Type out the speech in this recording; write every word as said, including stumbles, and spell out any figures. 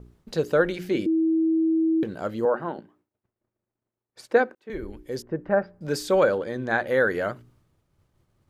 to thirty feet of your home. Step two is to test the soil in that area